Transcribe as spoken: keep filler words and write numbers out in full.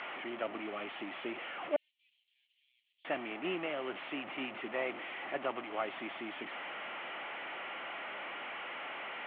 W I C C. Or send me an email at c t today at W I C C six.